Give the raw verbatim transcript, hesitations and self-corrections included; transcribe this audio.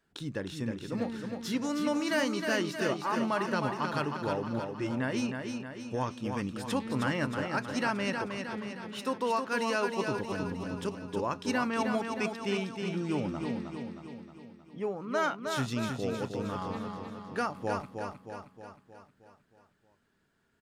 聞いたりしてるんだけども、自分の未来に対してはあんまり多分明るくは思っていないホアキン・フェニックス。ちょっとなんやったら諦めとか人と分かり合うこととかにもちょっと諦めを持ってきているようなような主人公大人がホアキン